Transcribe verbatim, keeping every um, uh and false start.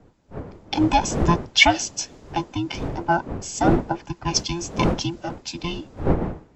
And that's the trust, I think, about some of the questions that came up today.